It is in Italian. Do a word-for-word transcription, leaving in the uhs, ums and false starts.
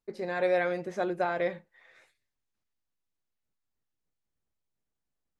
Cucinare è veramente salutare.